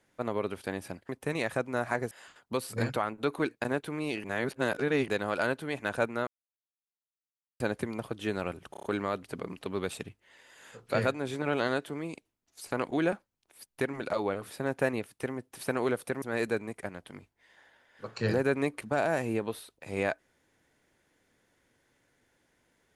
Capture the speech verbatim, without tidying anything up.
انا برضو في تاني سنه من التاني اخدنا حاجه. بص تمام. انتوا عندكم الاناتومي عيوبنا غير جدا. هو الاناتومي احنا اخدنا سنتين بناخد جنرال، كل المواد بتبقى من طب بشري. اوكي. فاخدنا جنرال اناتومي في سنه اولى في الترم الاول، وفي سنه تانية في الترم في سنه اولى في الترم اسمها ايه نيك اناتومي. اوكي. الهيدا نيك بقى هي، بص هي